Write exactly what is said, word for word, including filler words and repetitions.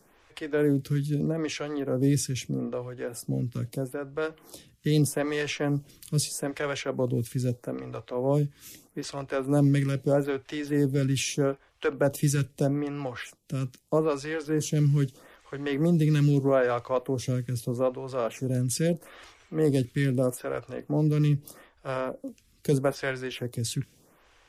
Kiderült, hogy nem is annyira vészes, mint ahogy ezt mondták kezdetben. Én személyesen azt hiszem kevesebb adót fizettem, mint a tavaly, viszont ez nem meglepő, ezelőtt tíz évvel is többet fizettem, mint most. Tehát az az érzésem, hogy, hogy még mindig nem uralják a hatóság ezt az adózási rendszert. Még egy példát szeretnék mondani. Közbeszerzésekhez szükség